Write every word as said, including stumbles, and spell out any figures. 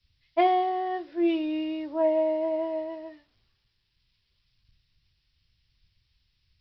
everywhere.